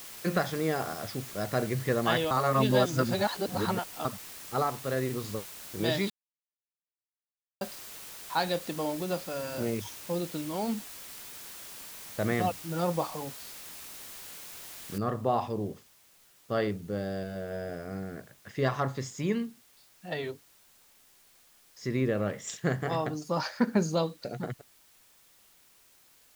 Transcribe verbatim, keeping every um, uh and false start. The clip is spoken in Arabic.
انت عشان ايه اشوف اترجم كده معاك. ايوه تعالى في غاز فجاه احنا العب الطريقه دي بالظبط. ماشي. حاجه بتبقى موجوده في اوضه النوم. تمام. من اربع حروف. من اربع حروف. طيب آه، فيها حرف السين. ايوه سرير يا ريس. اه بالظبط بالظبط.